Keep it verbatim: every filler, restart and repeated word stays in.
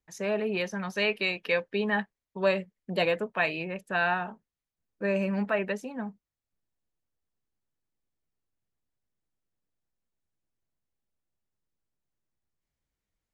aranceles y eso, no sé, ¿qué, qué opinas? Pues, ya que tu país está, pues, en un país vecino.